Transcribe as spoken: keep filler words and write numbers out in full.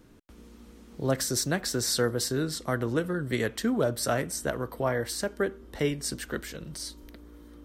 LexisNexis services are delivered via two websites that require separate paid subscriptions.